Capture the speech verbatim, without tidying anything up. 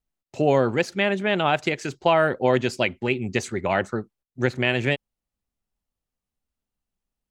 poor risk management on F T X's part, or just like blatant disregard for risk management?